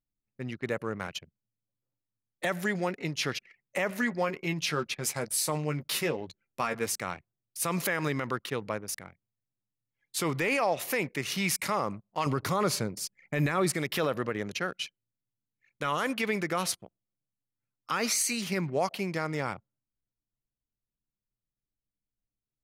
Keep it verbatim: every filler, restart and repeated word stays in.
than you could ever imagine. Everyone in church, everyone in church has had someone killed by this guy, some family member killed by this guy. So they all think that he's come on reconnaissance and now he's going to kill everybody in the church. Now I'm giving the gospel. I see him walking down the aisle.